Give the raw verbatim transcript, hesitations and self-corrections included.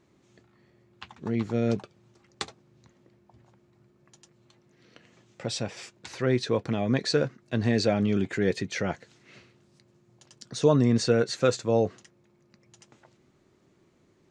reverb. Press F three to open our mixer, and here's our newly created track. So on the inserts, first of all,